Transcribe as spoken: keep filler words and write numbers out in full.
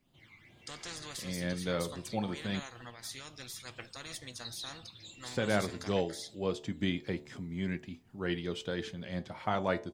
And uh, it's one of the things set out as a goal was to be a community radio station and to highlight the